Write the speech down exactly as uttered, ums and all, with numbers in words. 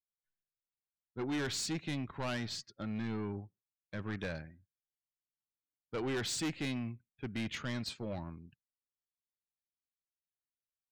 that we are seeking Christ anew every day, that we are seeking to be transformed,